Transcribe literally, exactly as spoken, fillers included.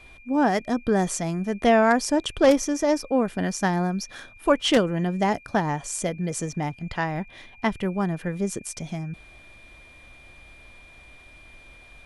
What a blessing that there are such places as orphan asylums for children of that class, said Missus McIntyre, after one of her visits to him.